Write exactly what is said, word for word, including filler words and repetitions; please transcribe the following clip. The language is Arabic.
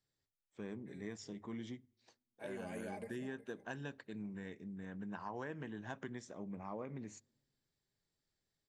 فاهم اللي هي مم. السايكولوجي. ايوه ايوه، آه عارفها ديت عارفها. قال لك ان ان من عوامل الهابينس او من عوامل